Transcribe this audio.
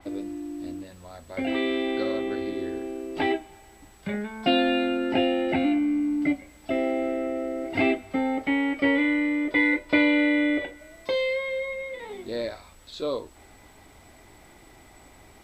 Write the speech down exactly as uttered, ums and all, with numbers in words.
and then my back, go over here. Yeah, so